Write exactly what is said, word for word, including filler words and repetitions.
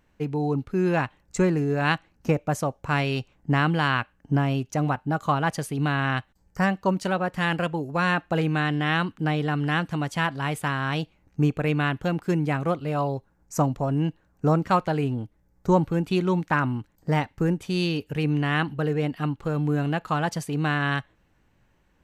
บูรณ์เพื่อช่วยเหลือเขตประสบภัยน้ำหลากในจังหวัดนครราชสีมาทางกรมชลประทานระบุว่าปริมาณน้ำในลำน้ำธรรมชาติหลายสายมีปริมาณเพิ่มขึ้นอย่างรวดเร็วส่งผลล้นเข้าตลิ่งท่วมพื้นที่ลุ่มต่ำและพื้นที่ริมน้ำบริเวณอำเภอเมืองนครราชสีมา